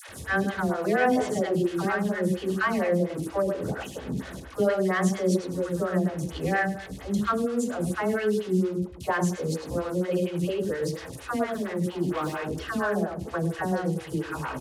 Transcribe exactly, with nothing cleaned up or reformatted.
Mount Tarawera is said to be five hundred feet higher than before the eruption. Glowing masses were thrown up into the air, and tons of fiery hue gases or illuminated vapors five hundred feet wide towered up one thousand feet high.